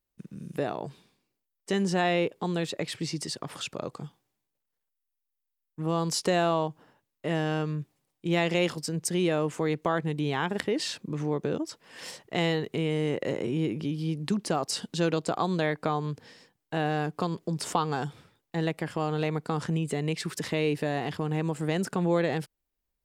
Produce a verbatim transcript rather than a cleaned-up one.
wel. Tenzij anders expliciet is afgesproken. Want stel, um, jij regelt een trio voor je partner die jarig is, bijvoorbeeld. En uh, je, je doet dat zodat de ander kan, uh, kan ontvangen. En lekker gewoon alleen maar kan genieten en niks hoeft te geven. En gewoon helemaal verwend kan worden. En